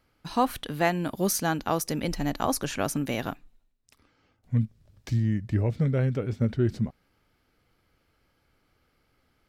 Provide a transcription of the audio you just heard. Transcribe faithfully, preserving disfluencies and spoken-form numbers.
hofft, wenn Russland aus dem Internet ausgeschlossen wäre. Und die, die Hoffnung dahinter ist natürlich zum